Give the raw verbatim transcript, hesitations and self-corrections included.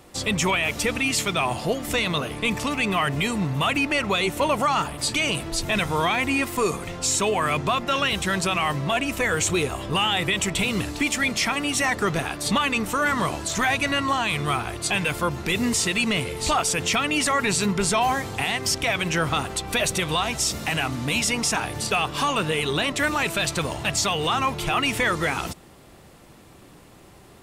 Enjoy activities for the whole family, including our new Mighty Midway full of rides, games, and a variety of food. Soar above the lanterns on our Mighty Ferris wheel. Live entertainment featuring Chinese acrobats, mining for emeralds, dragon and lion rides, and the Forbidden City Maze. Plus a Chinese artisan bazaar and scavenger hunt. Festive lights and amazing sights. The Holiday Lantern Light Festival at Solano County Fairgrounds.